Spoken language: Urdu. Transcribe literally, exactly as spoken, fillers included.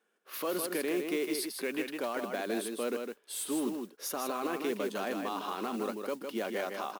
فرض کریں کہ اس کریڈٹ کارڈ بیلنس پر سود سالانہ کے بجائے ماہانہ مرکب کیا گیا تھا